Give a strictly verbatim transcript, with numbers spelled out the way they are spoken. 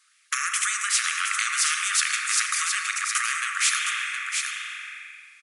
Ad-free listening on Amazon Music is included with your Prime membership.